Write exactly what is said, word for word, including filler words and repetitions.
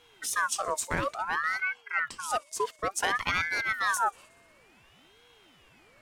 siebzig Prozent einer Lebewesen.